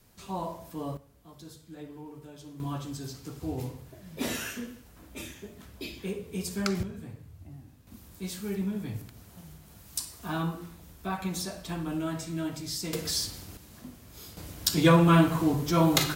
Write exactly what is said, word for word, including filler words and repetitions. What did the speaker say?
heart for, I'll just label all of those on the margins as the poor. It, it's very moving. It's really moving. Um, back in September nineteen ninety-six, a young man called John